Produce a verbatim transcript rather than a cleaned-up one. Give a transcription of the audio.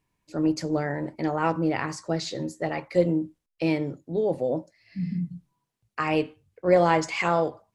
for me to learn and allowed me to ask questions that I couldn't in Louisville. Mm-hmm. I realized how